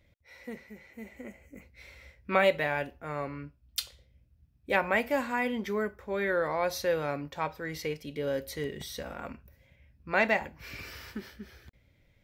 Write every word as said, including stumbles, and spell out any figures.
My bad. Um, yeah, Micah Hyde and Jordan Poyer are also um, top three safety duo too. So, um, my bad.